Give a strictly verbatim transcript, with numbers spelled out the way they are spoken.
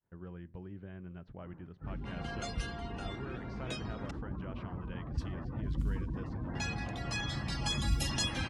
I really believe in, and that's why we do this podcast. So uh, we're excited to have our friend Josh on today because he is he is great at this. And